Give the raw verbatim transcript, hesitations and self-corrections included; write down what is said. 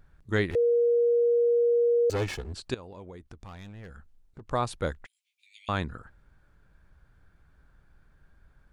Great still await the pioneer, the prospector, the miner.